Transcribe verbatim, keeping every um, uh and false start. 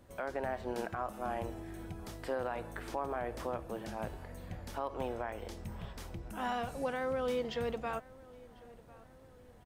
organizing an outline to like form my report would like, help me write it. Uh, what I really enjoyed about